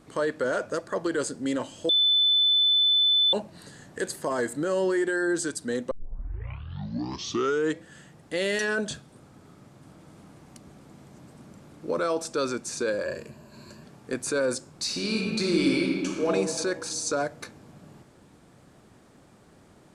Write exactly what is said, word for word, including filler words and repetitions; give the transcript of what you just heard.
pipette. That probably doesn't mean a whole lot. It's five milliliters. It's made by U S A. And what else does it say? It says T D twenty-six sec